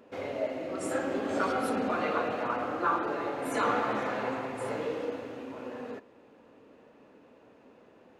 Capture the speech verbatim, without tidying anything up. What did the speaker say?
Eh, di questa vita sul quale validare l'autorealizzazione.